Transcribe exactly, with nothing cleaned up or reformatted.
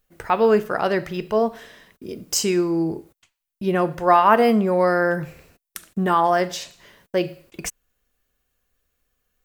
probably for other people, to, you know, broaden your knowledge, like